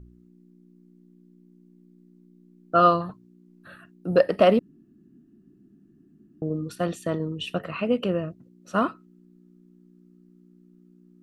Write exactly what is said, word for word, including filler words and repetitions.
اه. ب... تقريبا مسلسل، مش فاكرة حاجة كده. صح.